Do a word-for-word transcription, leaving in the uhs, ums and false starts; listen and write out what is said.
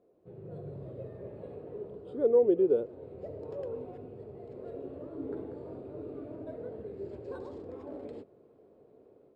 She doesn't normally do that.